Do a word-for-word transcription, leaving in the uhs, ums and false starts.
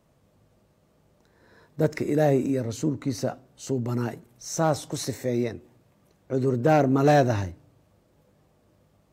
dadka ilaahay iyo rasuulkiisa suubanaay saas ku sifeeyeen cudurdaar ma leedahay